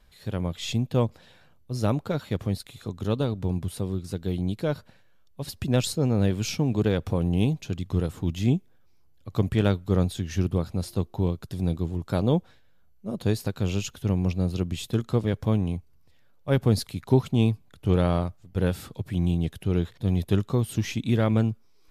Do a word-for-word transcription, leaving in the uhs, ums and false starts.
w ramach Shinto, o zamkach, japońskich ogrodach, bambusowych zagajnikach, o wspinaczce na najwyższą górę Japonii, czyli górę Fuji, o kąpielach w gorących źródłach na stoku aktywnego wulkanu. No to jest taka rzecz, którą można zrobić tylko w Japonii. O japońskiej kuchni, która wbrew opinii niektórych to nie tylko sushi i ramen.